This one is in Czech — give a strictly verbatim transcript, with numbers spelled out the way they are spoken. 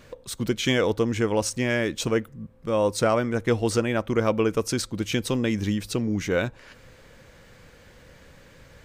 skutečně je o tom, že vlastně člověk, co já vím, tak je hozený na tu rehabilitaci skutečně co nejdřív, co může.